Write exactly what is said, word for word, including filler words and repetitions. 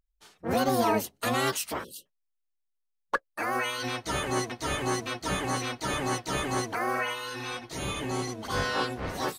Videos and extras.